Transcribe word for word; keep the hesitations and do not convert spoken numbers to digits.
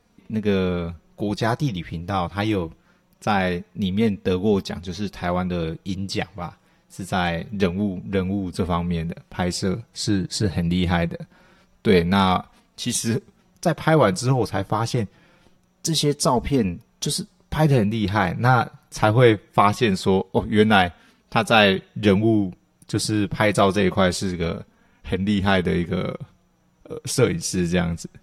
那个国家地理频道，它有在里面得过奖，就是台湾的银奖吧，是在人物人物这方面的拍摄是是很厉害的。对，那其实在拍完之后我才发现这些照片就是拍得很厉害，那才会发现说哦，原来他在人物就是拍照这一块是个很厉害的一个呃摄影师这样子。